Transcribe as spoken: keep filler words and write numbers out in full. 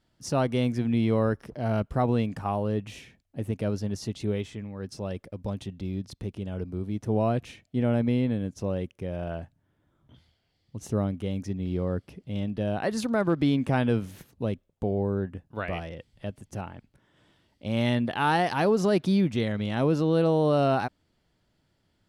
saw Gangs of New York uh, probably in college. I think I was in a situation where it's like a bunch of dudes picking out a movie to watch. You know what I mean? And it's like, uh, let's throw on Gangs of New York. And uh, I just remember being kind of like bored right. by it at the time. And I, I was like you, Jeremy. I was a little... Uh,